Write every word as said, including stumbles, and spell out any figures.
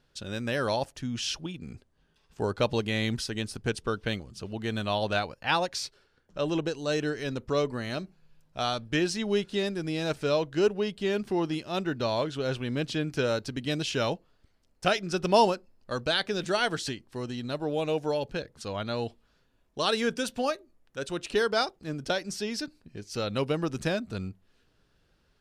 And then they're off to Sweden for a couple of games against the Pittsburgh Penguins. So we'll get into all that with Alex a little bit later in the program. Uh, busy weekend in the N F L. Good weekend for the underdogs, as we mentioned uh, to begin the show. Titans at the moment are back in the driver's seat for the number one overall pick. So I know a lot of you at this point, that's what you care about in the Titans season. It's uh, November the tenth, and